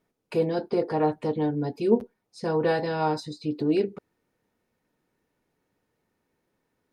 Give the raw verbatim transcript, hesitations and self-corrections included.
que no té caràcter normatiu s'haurà de substituir